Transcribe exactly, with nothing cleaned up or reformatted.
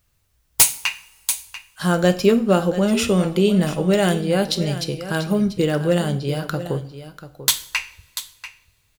Ahagati y'obubaaho bw'enshondiina obw'erangi ya kinekye hariho omupiira gw'erangi ya kakobe.